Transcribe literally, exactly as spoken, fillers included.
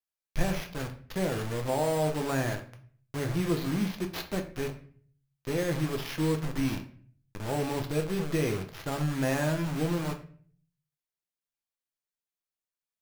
Past the terror of all the land, where he was least expected, there he was sure to be, and almost every day some man, woman, or